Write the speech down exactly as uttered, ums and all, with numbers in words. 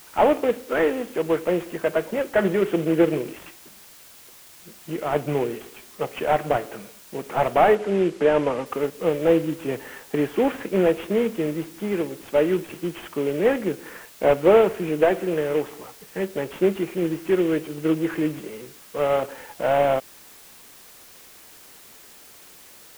А вот представили, все, больше панических атак нет, как сделать, чтобы не вернулись? И одно есть, вообще арбайтен. Вот арбайтен, прямо найдите ресурс и начните инвестировать свою психическую энергию в созидательное русло. Начните их инвестировать в других людей, в